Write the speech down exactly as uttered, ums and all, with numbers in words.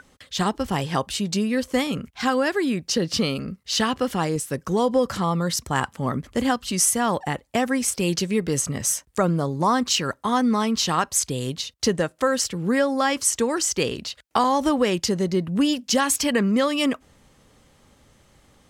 Shopify helps you do your thing, however you cha-ching. Shopify is the global commerce platform that helps you sell at every stage of your business. From the launch your online shop stage to the first real-life store stage, all the way to the did we just hit a million...